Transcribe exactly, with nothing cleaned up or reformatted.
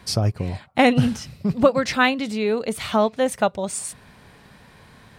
cycle. And what we're trying to do is help this couple